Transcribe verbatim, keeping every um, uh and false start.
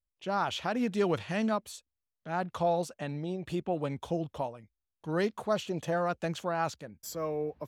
Josh, how do you deal with hangups, bad calls, and mean people when cold calling? Great question, Tara. Thanks for asking. So a